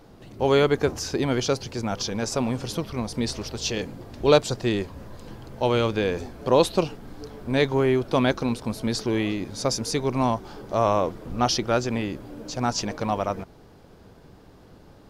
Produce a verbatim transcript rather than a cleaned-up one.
Ovaj objekat ima višestruki značaj, ne samo u infrastrukturnom smislu što će ulepšati ovaj ovde prostor, nego i u tom ekonomskom smislu i sasvim sigurno naši građani će naći neka nova radna.